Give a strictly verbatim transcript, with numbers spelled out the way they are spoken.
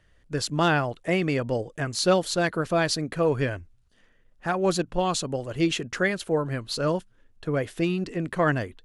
this mild, amiable, and self-sacrificing Kohen. How was it possible that he should transform himself to a fiend incarnate?